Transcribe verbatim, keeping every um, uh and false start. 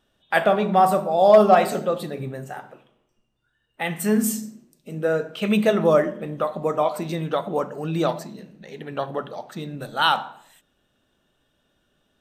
atomic mass of all the isotopes in a given sample. And since in the chemical world, when you talk about oxygen, you talk about only oxygen, right? When you talk about oxygen in the lab,